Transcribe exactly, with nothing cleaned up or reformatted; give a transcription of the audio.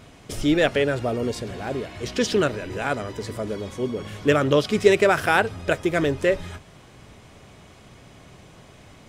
Recibe apenas balones en el área. Esto es una realidad antes de falta del fútbol. Lewandowski tiene que bajar prácticamente